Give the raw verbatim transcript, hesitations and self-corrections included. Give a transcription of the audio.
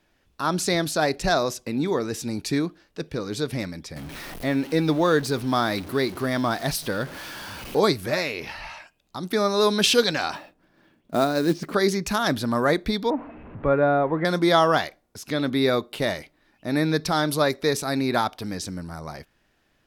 I'm Sam Seitels, and you are listening to The Pillars of Hammonton. And in the words of my great-grandma Esther, oy vey, I'm feeling a little mashugana. Uh, this is crazy times, am I right, people? But uh, we're going to be all right. It's going to be okay. And in the times like this, I need optimism in my life.